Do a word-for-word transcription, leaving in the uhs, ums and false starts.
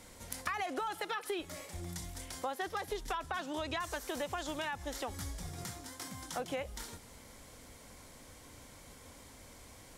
Allez, go, c'est parti. Bon, cette fois-ci, je parle pas, je vous regarde parce que des fois, je vous mets la pression. Ok.